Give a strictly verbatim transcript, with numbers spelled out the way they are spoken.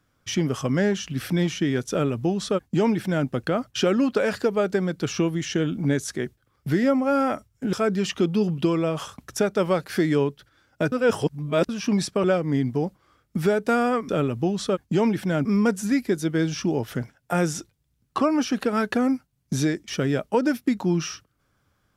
תשעים וחמש, לפני שהיא יצאה לבורסה, יום לפני ההנפקה, שאלו אותה איך קבעתם את השווי של נטסקייפ. והיא אמרה, אחד יש כדור בדולח, קצת אבק פיות, אתה רחוב, באיזשהו מספר להאמין בו, ואתה על הבורסה, יום לפני, מצדיק את זה באיזשהו אופן. אז כל מה שקרה כאן, זה שהיה עודף ביקוש,